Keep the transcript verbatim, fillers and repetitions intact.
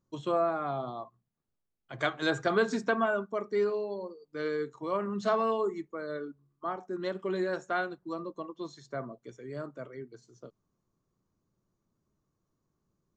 puso a, a les cambió el sistema de un partido de jugaban un sábado y pues el martes, miércoles ya estaban jugando con otro sistema que se veían terribles. Eso.